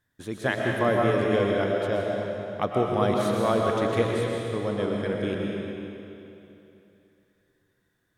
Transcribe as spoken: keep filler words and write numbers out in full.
It was exactly five years ago that uh, I bought my Survivor tickets for when they were going to be